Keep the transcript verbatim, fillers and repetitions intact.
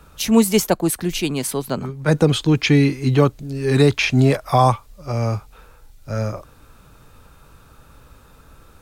Почему здесь такое исключение создано? В этом случае идет речь не о... Э, э,